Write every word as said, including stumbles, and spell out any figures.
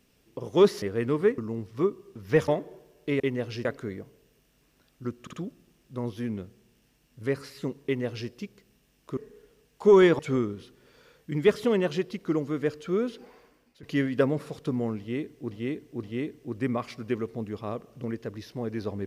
recé, rénové, que l'on veut verdant et énergie accueillant. Le tout dans une version énergétique que, cohérenteuse. Une version énergétique que l'on veut vertueuse, ce qui est évidemment fortement lié, au lié, au lié aux démarches de développement durable dont l'établissement est désormais